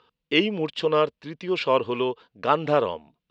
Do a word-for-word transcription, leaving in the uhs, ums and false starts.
এই মূর্ছনার তৃতীয় স্বর হল গান্ধারম।